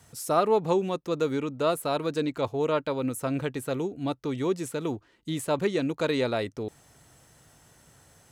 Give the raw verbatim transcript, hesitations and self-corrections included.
ಸಾರ್ವಭೌಮತ್ವದ ವಿರುದ್ಧ ಸಾರ್ವಜನಿಕ ಹೋರಾಟವನ್ನು ಸಂಘಟಿಸಲು ಮತ್ತು ಯೋಜಿಸಲು ಈ ಸಭೆಯನ್ನು ಕರೆಯಲಾಯಿತು.